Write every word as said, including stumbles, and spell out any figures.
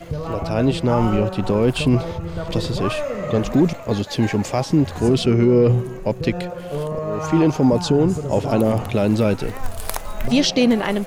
Lateinischen Namen wie auch die deutschen, das ist echt ganz gut. Also ziemlich umfassend, Größe, Höhe, Optik, viel Information auf einer kleinen Seite. Wir stehen in einem